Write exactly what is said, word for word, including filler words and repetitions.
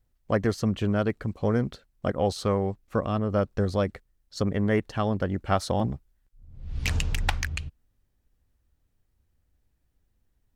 like there's some genetic component, like also for Anna, that there's like some innate talent that you pass on?